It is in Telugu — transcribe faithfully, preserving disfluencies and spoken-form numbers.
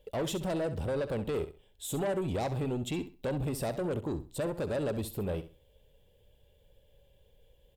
ఔషధాల ధరల కంటే సుమారు యాభై నుంచి తొంభై శాతం వరకు చౌకగా లభిస్తున్నాయి.